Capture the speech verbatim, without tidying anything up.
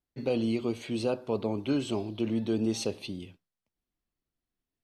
Bali refusa pendant deux ans de lui donner sa fille.